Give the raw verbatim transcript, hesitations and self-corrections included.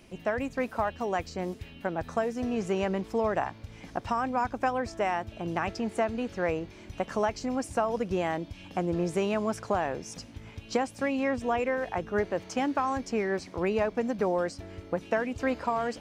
a thirty-three car collection from a closing museum in Florida. Upon Rockefeller's death in nineteen seventy-three, the collection was sold again and the museum was closed. Just three years later, a group of ten volunteers reopened the doors with thirty-three cars